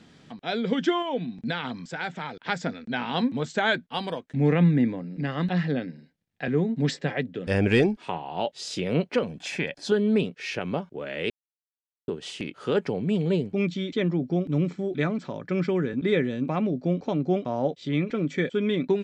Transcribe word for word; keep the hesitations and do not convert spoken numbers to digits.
الهجوم. نعم سأفعل. حسنا. نعم مستعد. أمرك. مرمم. نعم. أهلا. ألو مستعد. أمرين. 好，行，正确。遵命什么为？有序何种命令？公鸡、建筑工、农夫、粮草征收人、猎人、伐木工、矿工。好，行，正确。遵命。公